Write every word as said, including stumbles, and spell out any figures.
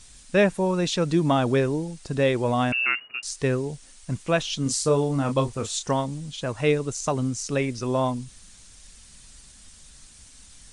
Therefore they shall do my will, today while I am still, and flesh and soul, now both are strong, shall hail the sullen slaves along.